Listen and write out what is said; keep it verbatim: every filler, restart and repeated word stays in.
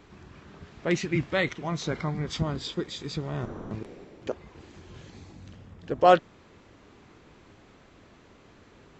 basically begged. One sec, I'm going to try and switch this around. The bud